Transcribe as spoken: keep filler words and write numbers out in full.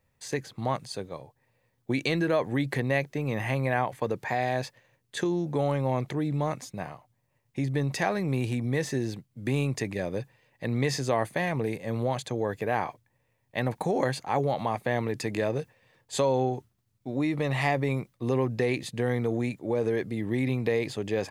six months ago. We ended up reconnecting and hanging out for the past two going on three months now. He's been telling me he misses being together and misses our family and wants to work it out. And of course, I want my family together. So we've been having little dates during the week, whether it be reading dates or just